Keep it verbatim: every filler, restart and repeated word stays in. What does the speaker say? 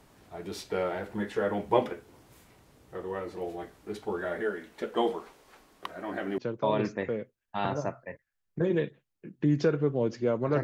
I just uh, have to make sure I don't bump it. Otherwise, it'll, like this poor guy here, he tipped over. I don't have any. Call पे हाँ सब पे नहीं नहीं teacher पे पहुंच गया मतलब